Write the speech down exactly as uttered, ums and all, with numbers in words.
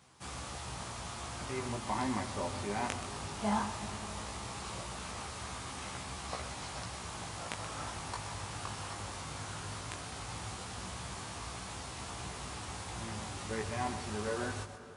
I even look behind myself, see that? Yeah. Straight down to the river.